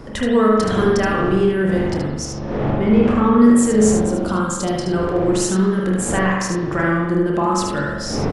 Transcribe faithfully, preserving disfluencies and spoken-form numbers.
to work to hunt out meaner victims. Many prominent citizens of Constantinople were sewn up in sacks and drowned in the Bosphorus.